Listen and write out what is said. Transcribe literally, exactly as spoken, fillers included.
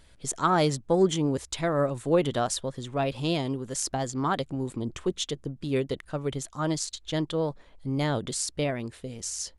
His eyes, bulging with terror, avoided us, while his right hand, with a spasmodic movement, twitched at the beard that covered his honest, gentle, and now despairing face.